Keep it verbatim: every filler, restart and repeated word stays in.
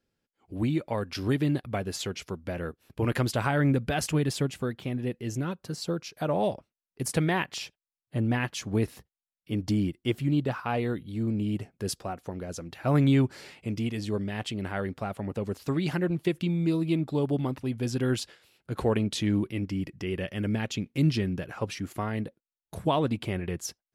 We are driven by the search for better. But when it comes to hiring, the best way to search for a candidate is not to search at all. It's to match and match with Indeed. If you need to hire, you need this platform, guys. I'm telling you, Indeed is your matching and hiring platform with over three hundred fifty million global monthly visitors, according to Indeed data, and a matching engine that helps you find quality candidates